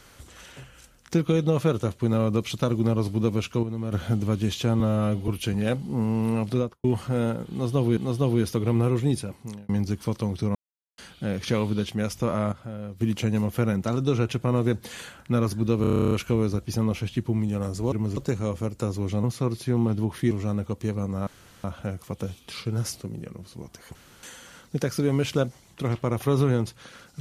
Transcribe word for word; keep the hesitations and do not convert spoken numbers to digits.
Tylko jedna oferta wpłynęła do przetargu na rozbudowę szkoły numer dwadzieścia na Górczynie. W dodatku, no znowu, no znowu jest ogromna różnica między kwotą, którą chciało wydać miasto, a wyliczeniem oferenta. Ale do rzeczy, panowie, na rozbudowę szkoły zapisano sześć i pół miliona złotych, a oferta złożona w konsorcjum dwóch firm Żanek opiewa na kwotę trzynaście milionów złotych. I tak sobie myślę, trochę parafrazując,